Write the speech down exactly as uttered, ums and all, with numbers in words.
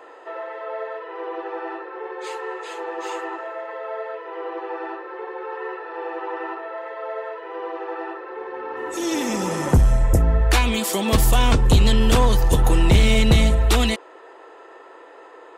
Got me from a farm in the north, Okunene, don't it?